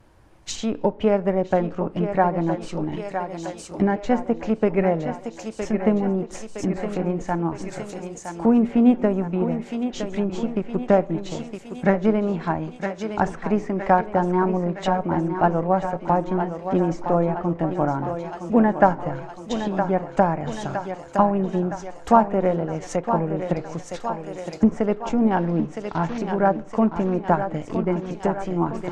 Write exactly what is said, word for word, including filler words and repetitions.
și o pierdere pentru întreaga națiune. În aceste clipe grele, suntem uniți în suferința noastră. Cu infinită iubire și principii puternice, Regele Mihai a scris în cartea neamului cea mai valoroasă pagină din istoria contemporană. Bunătatea și iertarea sa au învins toate relele secolului trecut. Înțelepciunea lui a asigurat continuitate identității noastre.